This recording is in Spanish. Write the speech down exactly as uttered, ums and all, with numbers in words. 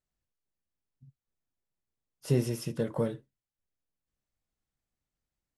Sí, sí, sí, tal cual.